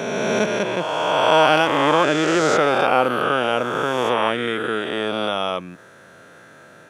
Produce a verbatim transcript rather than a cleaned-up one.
in um,